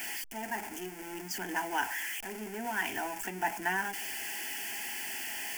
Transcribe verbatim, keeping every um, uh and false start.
ได้บัตรยืนส่วนเราอะเรายืนไม่ไหวเราเป็นบัตรหน้า